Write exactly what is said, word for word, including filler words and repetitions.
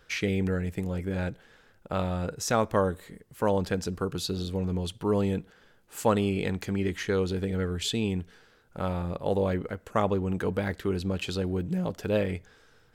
shamed or anything like that. Uh, South Park, for all intents and purposes, is one of the most brilliant, funny, and comedic shows I think I've ever seen. Uh, although I, I probably wouldn't go back to it as much as I would now today.